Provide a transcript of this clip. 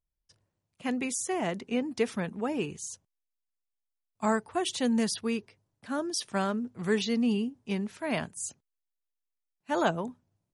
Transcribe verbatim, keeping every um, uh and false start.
can be said in different ways. Our question this week comes from Virginie in France. Hello,